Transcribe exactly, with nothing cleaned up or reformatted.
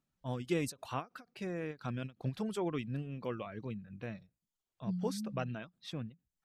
어 이게 이제 과학학회에 가면은 공통적으로 있는 걸로 알고 있는데 어 포스터 음. 맞나요? 시호님?